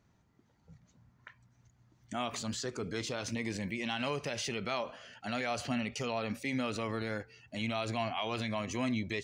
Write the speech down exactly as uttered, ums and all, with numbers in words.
No, because I'm sick of bitch-ass niggas and beating. I know what that shit about. I know y'all was planning to kill all them females over there, and, you know, I was going, I wasn't going to join you, bitch.